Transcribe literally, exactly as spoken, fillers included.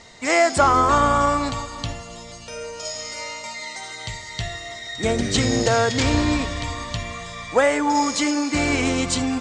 乐章。年轻的你，为无尽的情